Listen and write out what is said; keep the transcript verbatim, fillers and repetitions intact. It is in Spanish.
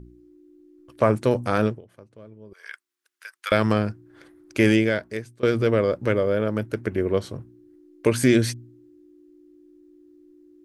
Faltó algo, faltó algo de, de trama que diga esto es de verdad, verdaderamente peligroso. Por si,